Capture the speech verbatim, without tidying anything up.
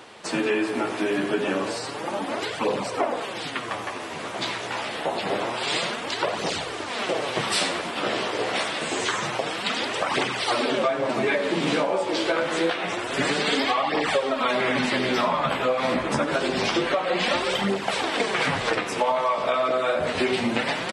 Today's Monday videos film stuff. Also die beiden Projekte, die hier ausgestellt sind, die sind im Rahmen von einem Seminar an der Kunstakademie Stuttgart entstanden. Und zwar äh, im